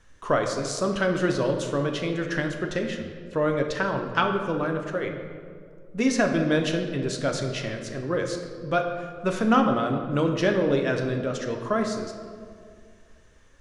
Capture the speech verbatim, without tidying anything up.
Crisis sometimes results from a change of transportation, throwing a town out of the line of trade. These have been mentioned in discussing chance and risk, but the phenomenon, known generally as an industrial crisis,